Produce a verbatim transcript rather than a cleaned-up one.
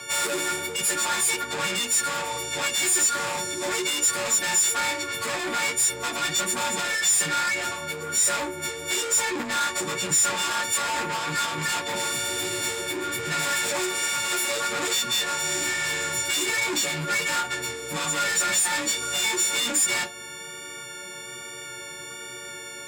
It's a classic boy meets girl, boy kisses girl, boy meets girl's best friend. Girl writes a bunch of lovers scenario. So things are not looking so hot for a rom-com couple. Number four, a fake relationship. Peter and Jen break up, lovers are sent, and things get